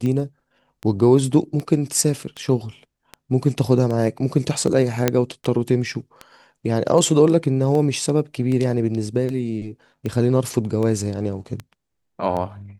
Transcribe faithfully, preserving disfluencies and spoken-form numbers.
دينا واتجوزتوا، ممكن تسافر شغل، ممكن تاخدها معاك، ممكن تحصل اي حاجة وتضطروا تمشوا. يعني اقصد اقول لك ان هو مش سبب كبير يعني بالنسبة لي يخليني ارفض جوازة يعني او كده. اه،